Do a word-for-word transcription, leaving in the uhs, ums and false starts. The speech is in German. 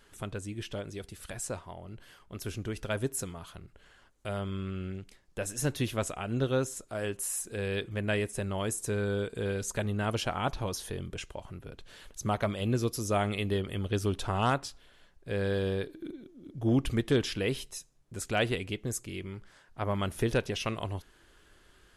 Fantasiegestalten sich auf die Fresse hauen und zwischendurch drei Witze machen. Ähm, das ist natürlich was anderes, als äh, wenn da jetzt der neueste äh, skandinavische Arthouse-Film besprochen wird. Das mag am Ende sozusagen in dem im Resultat äh, gut, mittel, schlecht das gleiche Ergebnis geben, aber man filtert ja schon auch noch